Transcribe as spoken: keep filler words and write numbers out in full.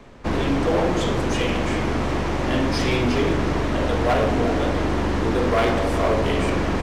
The importance of change and changing at the right moment with the right foundation.